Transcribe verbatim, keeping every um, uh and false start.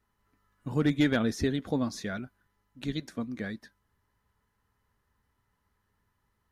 Relégué vers les séries provinciales, Gerrit van Geit.